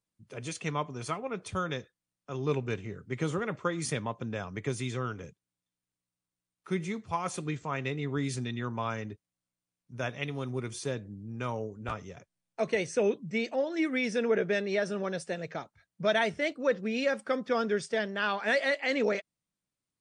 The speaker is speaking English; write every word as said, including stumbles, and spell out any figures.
I just came up with this. I want to turn it a little bit here because we're going to praise him up and down because he's earned it. Could you possibly find any reason in your mind that anyone would have said, no, not yet? Okay, so the only reason would have been he hasn't won a Stanley Cup. But I think what we have come to understand now, anyway,